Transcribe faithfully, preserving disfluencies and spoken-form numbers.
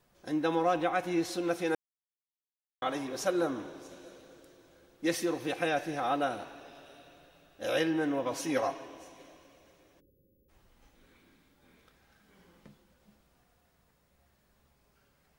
عند مراجعته السنة صلى الله عليه وسلم يسير في حياته على علم وبصيرة.